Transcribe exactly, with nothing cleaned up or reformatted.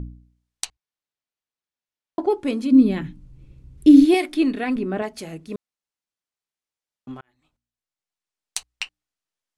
Ko penjinia iyer kin rangi marachar gi mane.